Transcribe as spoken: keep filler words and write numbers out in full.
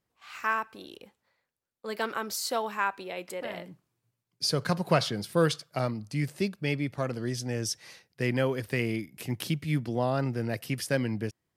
happy. Like, I'm I'm so happy I did it. So a couple questions. First, um, do you think maybe part of the reason is they know if they can keep you blonde, then that keeps them in business?